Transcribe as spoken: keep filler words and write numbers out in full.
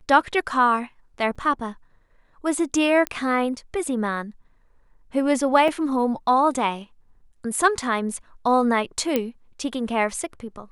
Doctor Carr, their papa, was a dear, kind, busy man, who was away from home all day, and sometimes all night too, taking care of sick people.